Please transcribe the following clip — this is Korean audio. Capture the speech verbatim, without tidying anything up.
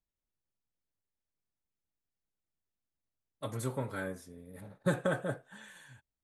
아, 무조건 가야지.